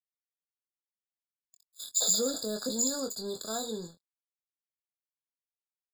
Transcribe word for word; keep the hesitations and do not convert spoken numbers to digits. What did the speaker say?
Джой, ты охренел, это неправильно.